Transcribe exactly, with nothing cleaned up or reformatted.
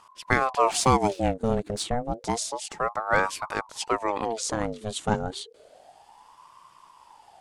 Spiritor say that you're going a considerable distance toward the raft without discovering any signs of its fellows.